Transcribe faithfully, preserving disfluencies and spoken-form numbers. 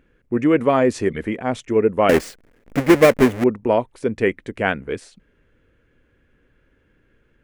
Would you advise him, if he asked your advice, to give up his wood blocks and take to canvas?